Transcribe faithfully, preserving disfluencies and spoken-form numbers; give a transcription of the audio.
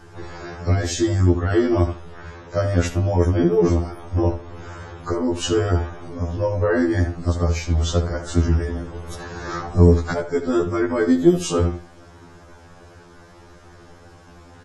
Россию и Украину, конечно, можно и нужно, но коррупция на Украине достаточно высока, к сожалению. Вот. Как эта борьба ведется?